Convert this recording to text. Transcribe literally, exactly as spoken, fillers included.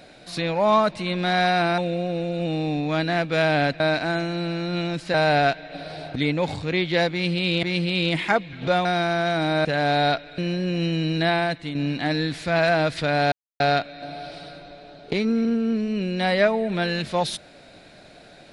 صراط ماء ونباتا أنثى لنخرج به به حبا جنات ألفافا إن يوم الفصل